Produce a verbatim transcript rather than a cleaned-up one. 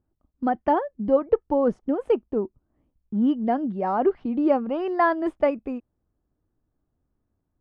ಮತ್ತ ದೊಡ್ಡ್ ಪೋಸ್ಟ್‌ನೂ ಸಿಕ್ತು. ಈಗ್ ನಂಗ್ ಯಾರೂ ಹಿಡಿಯವ್ರೇ ಇಲ್ಲ ಅನ್ನಸ್ತೈತಿ.